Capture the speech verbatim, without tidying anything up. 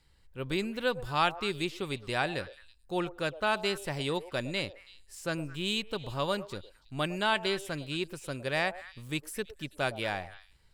रबिन्द्र भारती विश्व विद्यालय, कोलकाता दे सैह्‌योग कन्नै संगीत भवन च मन्ना डे संगीत संगैह् विकसत कीता गेआ ऐ।